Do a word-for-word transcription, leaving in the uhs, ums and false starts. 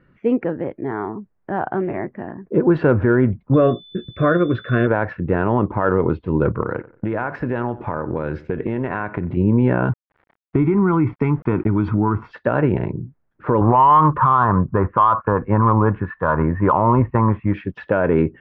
think of it now, uh, America? It was a very, well, part of it was kind of accidental and part of it was deliberate. The accidental part was that in academia, they didn't really think that it was worth studying. For a long time, they thought that in religious studies, the only things you should study